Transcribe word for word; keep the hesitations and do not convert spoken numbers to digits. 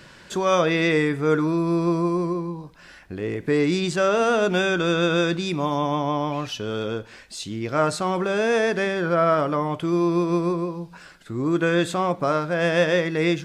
Soie et velours, les paysannes le dimanche s'y rassemblaient des alentours, tout de s'emparer les